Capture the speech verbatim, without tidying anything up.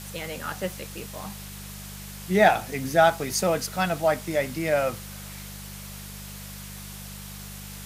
understanding autistic people. Yeah, exactly. So it's kind of like the idea of